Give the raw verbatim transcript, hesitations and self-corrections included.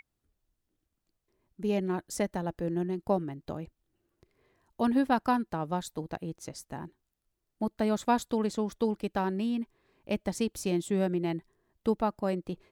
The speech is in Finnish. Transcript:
Vienna Setälä-Pynnönen kommentoi. On hyvä kantaa vastuuta itsestään, mutta jos vastuullisuus tulkitaan niin, että sipsien syöminen, tupakointi